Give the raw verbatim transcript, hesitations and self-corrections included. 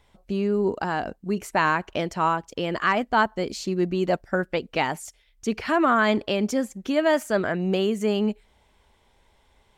a few uh, weeks back and talked, and I thought that she would be the perfect guest to come on and just give us some amazing